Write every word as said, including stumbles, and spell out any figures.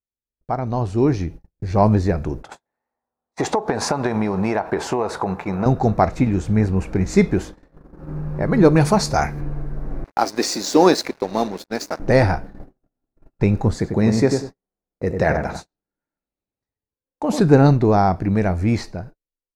para nós hoje, jovens e adultos. Se estou pensando em me unir a pessoas com quem não compartilho os mesmos princípios, é melhor me afastar. As decisões que tomamos nesta terra têm consequências eternas. Considerando à primeira vista